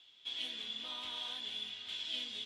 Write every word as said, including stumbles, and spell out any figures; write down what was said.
In the morning, in the